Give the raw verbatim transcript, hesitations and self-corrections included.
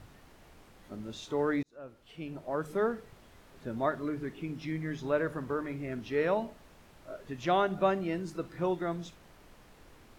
From the stories of King Arthur to Martin Luther King Junior's letter from Birmingham jail, uh, to John Bunyan's The Pilgrim's